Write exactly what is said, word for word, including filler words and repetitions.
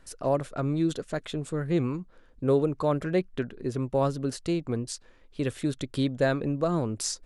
Out of amused affection for him, no one contradicted his impossible statements. He refused to keep them in bounds.